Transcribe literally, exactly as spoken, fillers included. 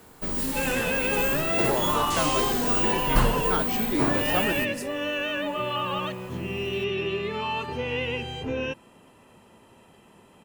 Well, it sounds like the people are not cheating, but some of these.